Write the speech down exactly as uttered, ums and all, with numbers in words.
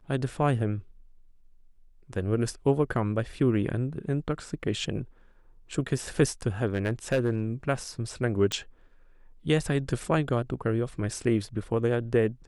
I defy him. Then Willis, overcome by fury and intoxication, shook his fist to heaven and said in blasphemous language, "Yes, I defy God to carry off my slaves before they are dead,